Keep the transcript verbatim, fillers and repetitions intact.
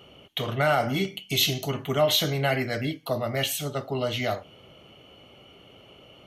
Tornà a Vic i s'incorporà al Seminari de Vic com a mestre de col·legial.